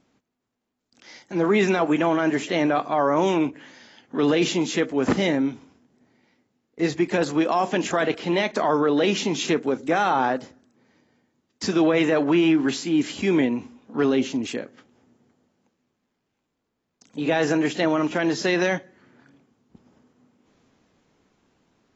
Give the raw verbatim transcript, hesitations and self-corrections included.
And the reason that we don't understand our own relationship with Him is because we often try to connect our relationship with God to the way that we receive human relationship. You guys understand what I'm trying to say there?